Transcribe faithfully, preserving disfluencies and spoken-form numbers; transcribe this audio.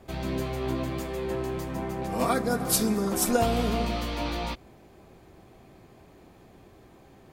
I got too much love.